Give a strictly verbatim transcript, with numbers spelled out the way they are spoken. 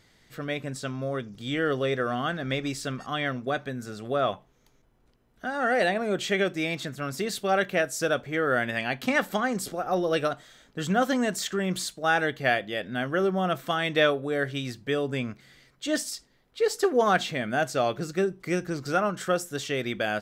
for making some more gear later on, and maybe some iron weapons as well. Alright, I'm gonna go check out the Ancient Throne, see if Splattercat's set up here or anything. I can't find Splat... Oh, like, a, there's nothing that screams Splattercat yet, and I really want to find out where he's building, just... Just to watch him, that's all, because because I don't trust the shady bastard.